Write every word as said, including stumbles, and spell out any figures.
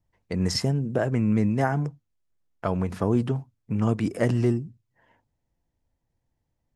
النسيان بقى من من نعمه او من فوائده ان هو بيقلل